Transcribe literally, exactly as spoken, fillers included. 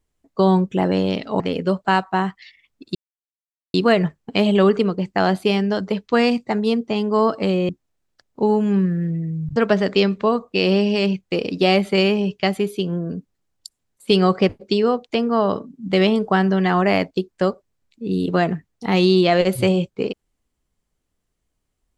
cónclave o de dos papas. Y, y bueno, es lo último que he estado haciendo. Después también tengo eh, un otro pasatiempo que es este, ya ese es casi sin, sin objetivo. Tengo de vez en cuando una hora de TikTok y bueno, ahí a veces este,